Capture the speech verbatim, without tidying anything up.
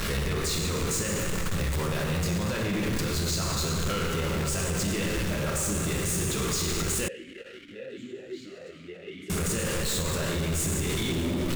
点六七六 percent， 美国两年期公债利率则是上升二点五三个基点，来到四点四九七 percent， 收在一零四点一五。